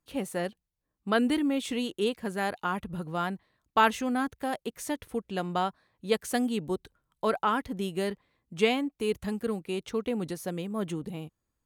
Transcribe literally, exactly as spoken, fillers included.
کھیسر، مندر میں شری ایک ہزار آٹھ بھگوان پارشوناتھ کا اکسٹھ فٹ لمبا یک سنگی بت اور آٹھ دیگر جین تیرتھنکروں کے چھوٹے مجسمے موجود ہیں۔